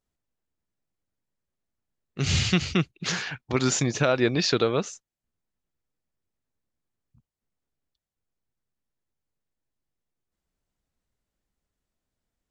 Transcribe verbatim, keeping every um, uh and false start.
Wurde es in Italien nicht, oder was?